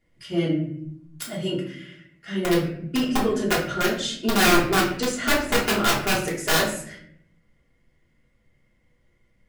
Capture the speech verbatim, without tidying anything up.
can, I think, kind of beat people to the punch, you know, like just help set them up for success.